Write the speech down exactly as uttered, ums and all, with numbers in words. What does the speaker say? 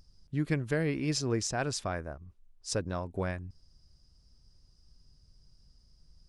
"You can very easily satisfy them," said Nell Gwyn.